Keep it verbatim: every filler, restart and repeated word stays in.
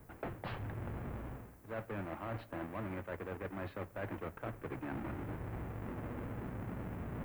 I was out there in the hard stand wondering if I could ever get myself back into a cockpit again.